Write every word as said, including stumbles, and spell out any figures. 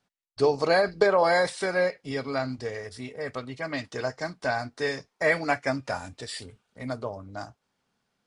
Dovrebbero essere irlandesi e praticamente la cantante è una cantante, sì, è una donna.